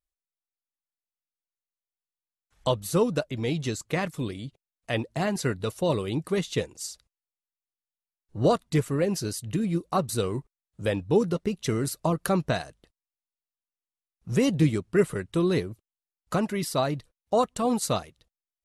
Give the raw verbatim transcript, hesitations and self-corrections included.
Observe the images carefully and answer the following questions. What differences do you observe when both the pictures are compared? Where do you prefer to live, countryside or townside?